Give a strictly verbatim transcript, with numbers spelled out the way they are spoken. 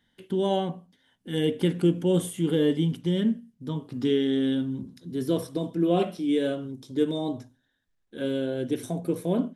toi euh, quelques posts sur euh, LinkedIn, donc des, des offres d'emploi qui, euh, qui demandent euh, des francophones.